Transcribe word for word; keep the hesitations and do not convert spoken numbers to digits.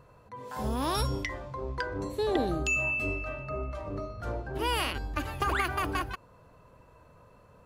Huh? Hmm. Huh.